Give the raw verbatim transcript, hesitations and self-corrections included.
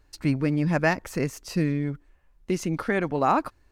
when you have access to this incredible archive.